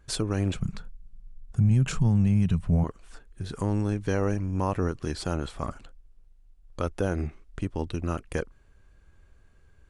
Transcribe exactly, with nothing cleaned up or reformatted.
This arrangement, the mutual need of warmth, is only very moderately satisfied. But then people do not get